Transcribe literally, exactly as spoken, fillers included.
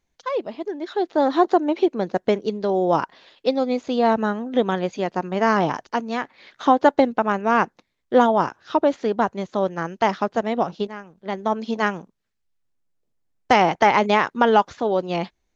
ใช่ประเทศหนึ่งที่เคยเจอถ้าจำไม่ผิดเหมือนจะเป็นอินโดอ่ะอินโดนีเซียมั้งหรือมาเลเซียจำไม่ได้อ่ะอันเนี้ยเขาจะเป็นประมาณว่าเราอ่ะเข้าไปซื้อบัตรในโซนนั้นแต่เขาจะไม่บอกที่นั่งแรนดอมที่นั่งแต่แต่อันเนี้ยมันล็อกโซนไง